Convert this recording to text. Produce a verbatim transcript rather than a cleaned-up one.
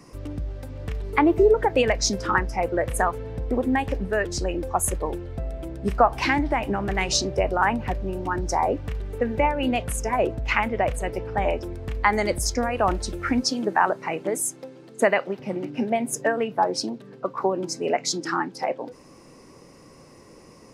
And if you look at the election timetable itself, it would make it virtually impossible. You've got candidate nomination deadline happening one day. The very next day, candidates are declared, and then it's straight on to printing the ballot papers so that we can commence early voting according to the election timetable.